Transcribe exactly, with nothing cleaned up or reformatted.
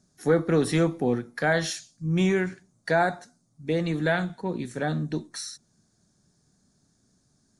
Fue producido por Cashmere Cat, Benny Blanco y Frank Dux.